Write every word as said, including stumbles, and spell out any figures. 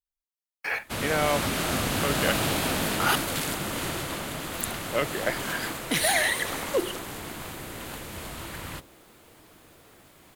You know, okay. Okay.